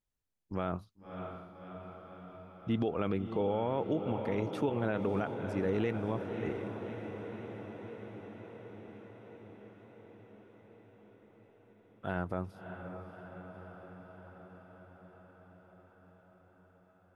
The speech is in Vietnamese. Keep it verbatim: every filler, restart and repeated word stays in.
Vâng, đi bộ là mình có úp một cái chuông hay là đồ lặn gì đấy lên đúng không? Để à vâng.